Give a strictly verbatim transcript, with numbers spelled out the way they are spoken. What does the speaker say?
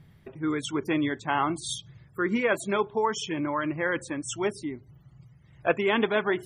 who is within your towns, for he has no portion or inheritance with you. At the end of every